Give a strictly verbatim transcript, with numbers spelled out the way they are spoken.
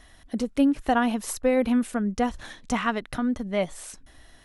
And to think that I have spared him from death, to have it come to this.